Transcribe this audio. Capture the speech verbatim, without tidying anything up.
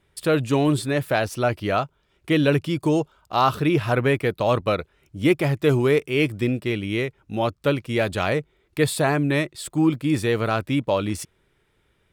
mister Jones نے فیصلہ کیا کہ لڑکی کو آخری حربے کے طور پر یہ کہتے ہوئے ایک دن کے لیے معطل کیا جائے کہ سیم نے اسکول کی زیوراتی پالیسی